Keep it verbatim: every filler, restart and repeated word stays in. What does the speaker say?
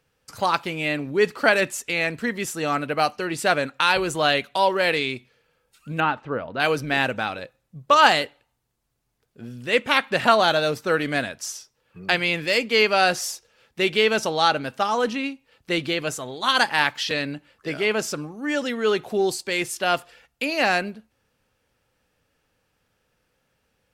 clocking in with credits and previously on at about thirty-seven, I was like already not thrilled. I was mad about it. But they packed the hell out of those thirty minutes. Mm. I mean, they gave us they gave us a lot of mythology. They gave us a lot of action. They yeah. gave us some really, really cool space stuff. And